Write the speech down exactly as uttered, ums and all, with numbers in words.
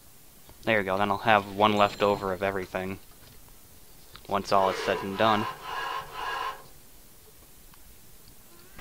There you go, then I'll have one left over of everything once all is said and done.